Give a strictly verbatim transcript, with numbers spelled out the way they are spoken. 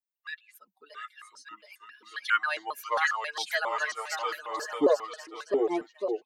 van collega's.